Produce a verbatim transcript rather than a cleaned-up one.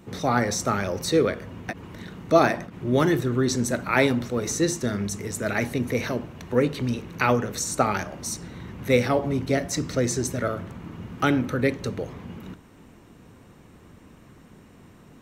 apply a style to it. But one of the reasons that I employ systems is that I think they help break me out of styles. They help me get to places that are unpredictable.